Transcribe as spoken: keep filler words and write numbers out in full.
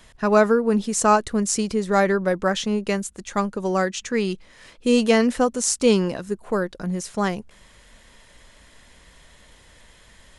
However, when he sought to unseat his rider by brushing against the trunk of a large tree, he again felt the sting of the quirt on his flank.